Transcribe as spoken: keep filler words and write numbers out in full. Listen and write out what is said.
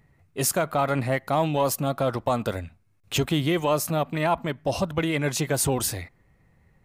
इसका कारण है काम वासना का रूपांतरण, क्योंकि ये वासना अपने आप में बहुत बड़ी एनर्जी का सोर्स है।